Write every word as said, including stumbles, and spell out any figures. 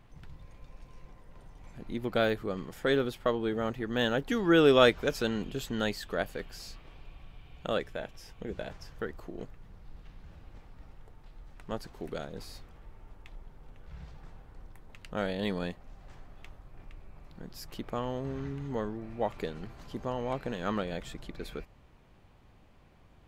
That evil guy who I'm afraid of is probably around here. Man, I do really like... That's an, just nice graphics. I like that. Look at that. Very cool. Lots of cool guys. Alright, anyway. Let's keep on... We're walking. Keep on walking. I'm gonna actually keep this with...